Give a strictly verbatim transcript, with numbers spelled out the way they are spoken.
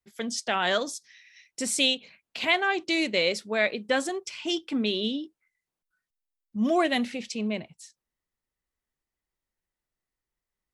different styles to see, can I do this where it doesn't take me more than fifteen minutes?